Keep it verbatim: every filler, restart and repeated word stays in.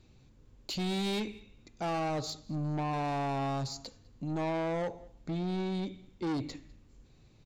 Tears must not be it.